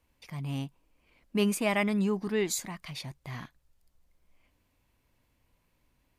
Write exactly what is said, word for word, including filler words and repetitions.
시간에 맹세하라는 요구를 수락하셨다.